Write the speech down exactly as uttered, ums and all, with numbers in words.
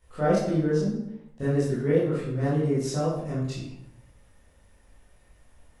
Christ be risen, then is the grave of humanity itself empty.